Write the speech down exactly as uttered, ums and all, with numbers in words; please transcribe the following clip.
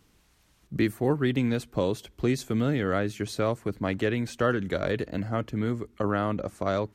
Before reading this post, please familiarize yourself with my Getting Started guide and how to move around a file